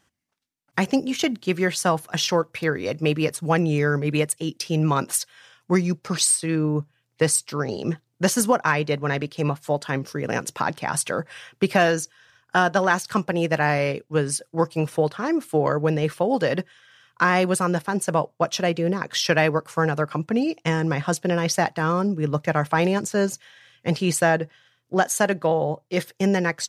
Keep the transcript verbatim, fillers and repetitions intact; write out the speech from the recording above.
I think you should give yourself a short period. Maybe it's one year, maybe it's eighteen months, where you pursue this dream. This is what I did when I became a full-time freelance podcaster, because uh, the last company that I was working full-time for, when they folded, I was on the fence about what should I do next? Should I work for another company? And my husband and I sat down, we looked at our finances, and he said, let's set a goal. If in the next